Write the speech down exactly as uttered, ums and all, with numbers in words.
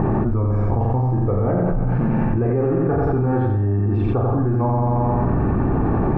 Donc franchement c'est pas mal. La galerie de personnages est, est super cool, les enfants